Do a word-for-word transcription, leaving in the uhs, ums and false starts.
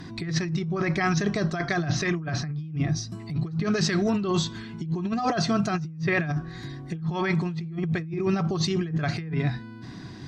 que es el tipo de cáncer que ataca las células sanguíneas. En cuestión de segundos y con una oración tan sincera, el joven consiguió impedir una posible tragedia.